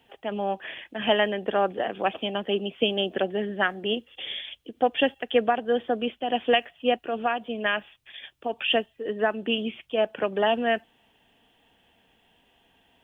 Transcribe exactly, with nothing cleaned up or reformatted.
temu na Heleny drodze, właśnie na tej misyjnej drodze z Zambii. I poprzez takie bardzo osobiste refleksje prowadzi nas poprzez zambijskie problemy,